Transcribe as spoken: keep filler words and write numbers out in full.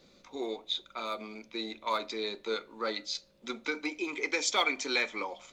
support um, the idea that rates, the, the, the they're starting to level off.